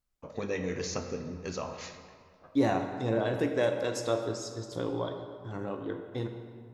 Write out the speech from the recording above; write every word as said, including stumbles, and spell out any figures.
when they notice something is off. Yeah, you know, I think that that stuff is is so, like, I don't know, you're in